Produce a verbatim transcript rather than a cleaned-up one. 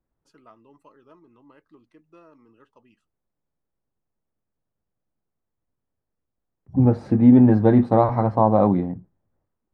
اللي عندهم فقر دم ان هم ياكلوا الكبده من غير طبيخ. بس دي بالنسبة لي بصراحة حاجة صعبة قوي يعني.